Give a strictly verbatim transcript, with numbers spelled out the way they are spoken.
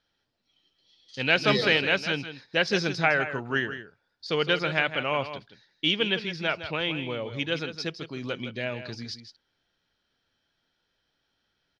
And that's what I'm saying. That's in, that's his entire career. So it doesn't happen often. Even if he's not playing well, he doesn't typically let me down because he's